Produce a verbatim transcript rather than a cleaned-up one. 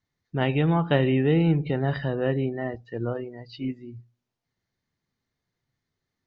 مگه ما غریبه‌ایم که نه خبری نه اطلاعی نه چیزی